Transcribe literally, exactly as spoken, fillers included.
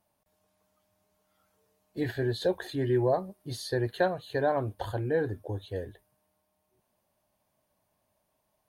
Ifres akk tiliwa, isserka kra n txellal deg wakal.